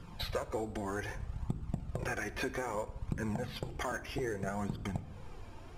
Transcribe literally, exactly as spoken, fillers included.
stucco board that I took out, and this part here now has been